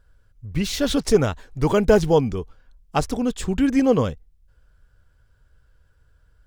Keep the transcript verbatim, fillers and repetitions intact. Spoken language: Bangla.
বিশ্বাস হচ্ছে না দোকানটা আজ বন্ধ! আজ তো কোনো ছুটির দিনও নয়।